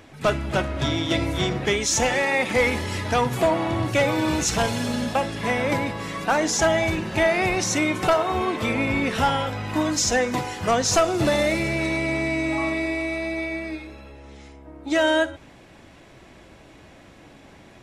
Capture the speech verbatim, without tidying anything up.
不得已仍然被捨棄，舊風景襯不起，大世紀是否已客觀性來審美？一